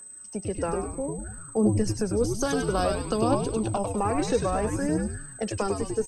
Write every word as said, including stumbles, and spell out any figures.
die Gedanken und das Bewusstsein bleibt dort und auf magische Weise entspannt sich das